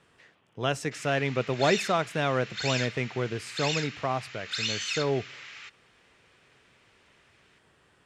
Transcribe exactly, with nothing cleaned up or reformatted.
Less exciting, but the White Sox now are at the point, I think, where there's so many prospects and they're so